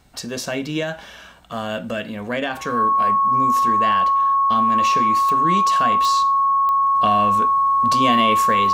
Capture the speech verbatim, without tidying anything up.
to this idea, uh, but you know, right after I move through that, I'm going to show you three types of D N A phrases.